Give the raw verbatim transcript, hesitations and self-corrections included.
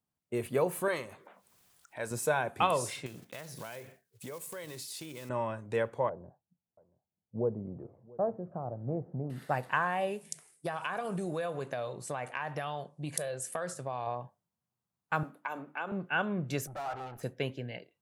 if your friend has a side piece. Oh, shoot. That's right. If your friend is cheating on their partner, what do you do? First, it's called a miss me. Like, I, y'all, I don't do well with those. Like, I don't, because first of all, I'm, I'm, I'm, I'm just bought into thinking that